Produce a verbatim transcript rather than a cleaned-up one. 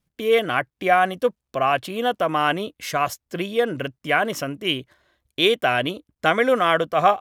नाट्यानि तु प्राचीनतमानि शास्त्रीयनृत्यानि सन्ति एतानि तमिळुनाडुतः